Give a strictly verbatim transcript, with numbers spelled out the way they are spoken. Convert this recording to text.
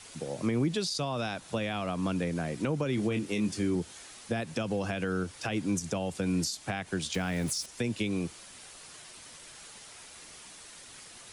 I mean, we just saw that play out on Monday night. Nobody went into that doubleheader, Titans, Dolphins, Packers, Giants, thinking